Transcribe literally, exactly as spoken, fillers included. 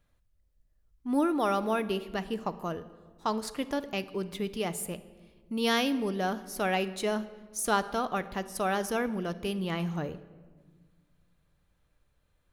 মোৰ মৰমৰ দেশবাসীসকল, সংস্কৃতত এক উদ্ধৃতি আছে, ন্যায়মূলঃ স্বৰাজ্যঃ স্যাৎ অৰ্থাৎ স্বৰাজৰ মূলতে ন্যায় হয়।